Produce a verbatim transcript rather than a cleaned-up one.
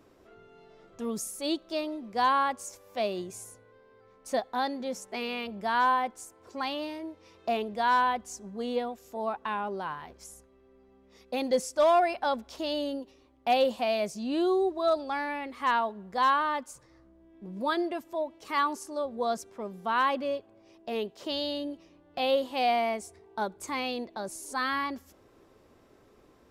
through seeking God's face to understand God's plan and God's will for our lives. In the story of King Ahaz, you will learn how God's wonderful counselor was provided and King Ahaz obtained a sign